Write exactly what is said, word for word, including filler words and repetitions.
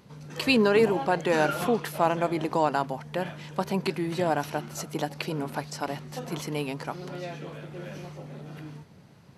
Kvinnor i Europa dör fortfarande av illegala aborter. Vad tänker du göra för att se till att kvinnor faktiskt har rätt till sin egen kropp?